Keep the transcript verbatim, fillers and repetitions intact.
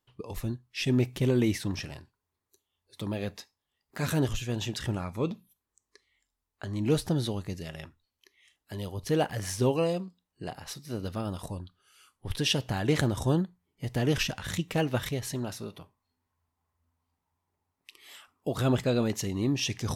באופן שמקל על היישום שלהן. זאת אומרת, ככה אני חושב שאנשים צריכים לעבוד. אני לא סתם זורק את זה עליהם. אני רוצה לעזור להם לעשות את הדבר הנכון. אני רוצה שהתהליך הנכון יהיה תהליך שהכי קל והכי ישים לעשות אותו. עורכי המחקר גם מציינים שככל